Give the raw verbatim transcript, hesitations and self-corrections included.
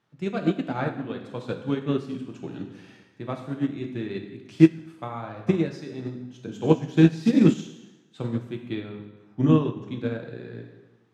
Det var ikke dig, Ulrik, trods alt. Du har ikke været i Sirius-patruljen. Det var selvfølgelig et, et klip fra D R-serien, den store succes Sirius, som jo fik hundrede, måske da